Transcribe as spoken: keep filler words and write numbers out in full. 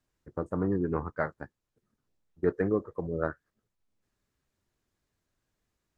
Está el tamaño de una hoja carta. Yo tengo que acomodar.